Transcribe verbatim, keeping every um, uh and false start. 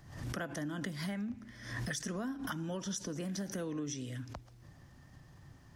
Prop de Nottingham es troba amb molts estudiants de teologia.